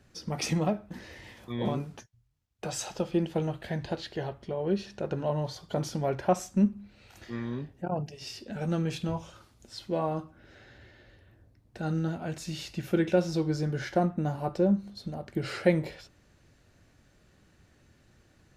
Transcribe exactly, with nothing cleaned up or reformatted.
maximal. Mhm. Und das hat auf jeden Fall noch keinen Touch gehabt, glaube ich. Da hatte man auch noch so ganz normal Tasten. Mhm. Ja, und ich erinnere mich noch, das war dann, als ich die vierte Klasse so gesehen bestanden hatte, so eine Art Geschenk.